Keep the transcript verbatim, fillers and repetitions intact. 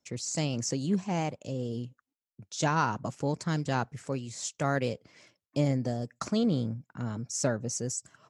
you're saying. So you had a job, a full-time job before you started in the cleaning um, services.